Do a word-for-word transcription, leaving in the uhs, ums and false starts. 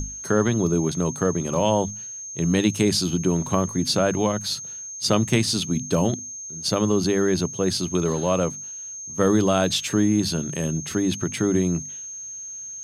curbing, where there was no curbing at all. In many cases, we're doing concrete sidewalks. Some cases we don't. And some of those areas are places where there are a lot of very large trees and, and trees protruding